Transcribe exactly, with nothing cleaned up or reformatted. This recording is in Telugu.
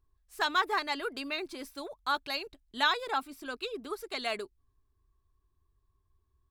సమాధానాలు డిమాండ్ చేస్తూ ఆ క్లయింట్ లాయర్ ఆఫీసులోకి దూసుకెళ్ళాడు.